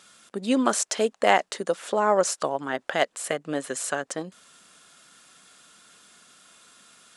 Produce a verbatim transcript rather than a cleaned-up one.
"But you must take that to the flower stall, my pet," said Missus Sutton.